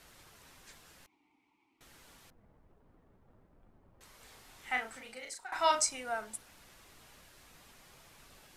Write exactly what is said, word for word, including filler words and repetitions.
handle pretty good. It's quite hard to um,